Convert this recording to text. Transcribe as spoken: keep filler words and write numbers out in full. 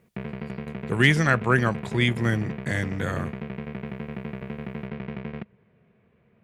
The reason I bring up Cleveland and uh,